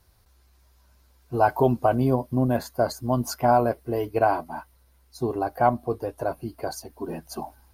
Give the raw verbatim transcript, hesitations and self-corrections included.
La kompanio nun estas mondskale plej grava sur la kampo de trafika sekureco.